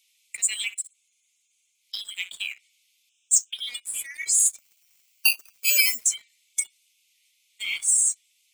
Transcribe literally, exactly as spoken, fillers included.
because I like all that I can. So I'm going to first add this.